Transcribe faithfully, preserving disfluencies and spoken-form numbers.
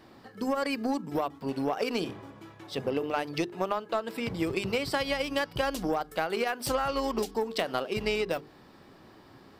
dua ribu dua puluh dua ini. Sebelum lanjut menonton video ini, saya ingatkan buat kalian selalu dukung channel ini dan